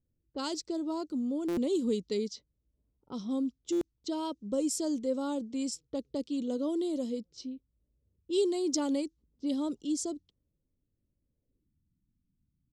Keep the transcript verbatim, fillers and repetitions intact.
काज करबाक मोन नहि होइत अछि आ हम चुपचाप बैसल देवार दिस टकटकी लगौने रहैत छी, ई नहि जानैत जे हम ई सब